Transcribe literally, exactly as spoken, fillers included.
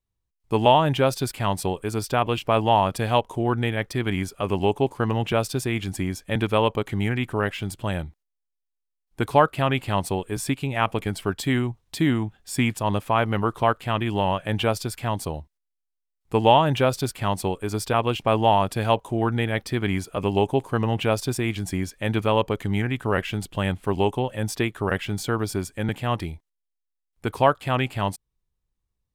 The Law and Justice Council is established by law to help coordinate activities of the local criminal justice agencies and develop a community corrections plan. The Clark County Council is seeking applicants for two, two seats on the five-member Clark County Law and Justice Council. The Law and Justice Council is established by law to help coordinate activities of the local criminal justice agencies and develop a community corrections plan for local and state corrections services in the county. The Clark County Council